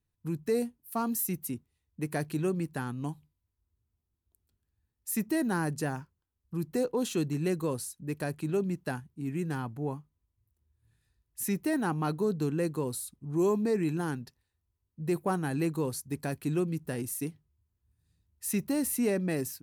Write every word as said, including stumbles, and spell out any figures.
rute Farm City dịka kilomita anọ. Site n'Aja rute Oshodi Lagos dịka kilomita iri na abụọ. Site na Magodo Lagos ruo Maryland dịkwa na Lagos dịka kilomita ise. Site C M S